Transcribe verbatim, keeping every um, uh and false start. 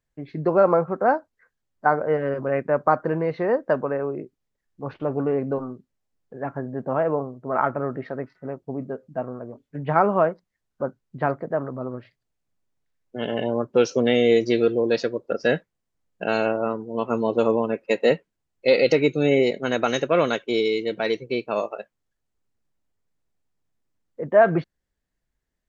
এই সিদ্ধ করা মাংসটা তা- এ, মানে একটা পাত্রে নিয়ে এসে তারপরে ওই মশলাগুলো একদম রাখা দিতে হয়, এবং তোমার আটা রুটির সাথে খেলে খুবই দা- দারুণ লাগে। ঝাল হয়, বাট ঝাল খেতে আমরা ভালোবাসি। আহ, আমার তো শুনে জিভে লোল এসে পড়তেছে। আহ মনে হয় মজা হবে অনেক খেতে। এ- এটা কি তুমি মানে বানাইতে পারো নাকি যে বাইরে থেকেই খাওয়া হয়? এটা